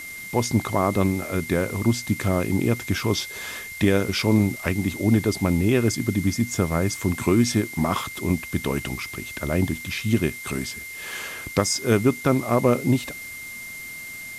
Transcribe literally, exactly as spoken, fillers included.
Bossenquadern der Rustica im Erdgeschoss, der schon eigentlich, ohne dass man Näheres über die Besitzer weiß, von Größe, Macht und Bedeutung spricht, allein durch die schiere Größe. Das wird dann aber nicht